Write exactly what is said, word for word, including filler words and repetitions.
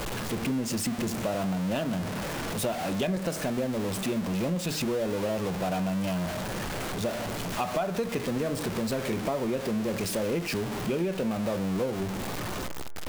que tú necesites para mañana. O sea, ya me estás cambiando los tiempos, yo no sé si voy a lograrlo para mañana. O sea, aparte que tendríamos que pensar que el pago ya tendría que estar hecho. Yo ya te he mandado un logo.